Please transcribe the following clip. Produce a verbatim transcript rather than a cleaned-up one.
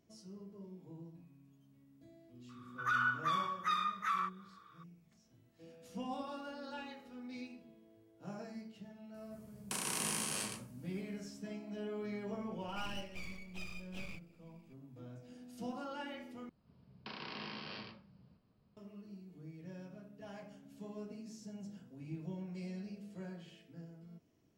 So bold, she fell in love in the first place. For the life of me, I cannot remember. I made us think that we were wise and we never compromised. For the life of me, I believe we'd ever die. For these sins, we were merely freshmen.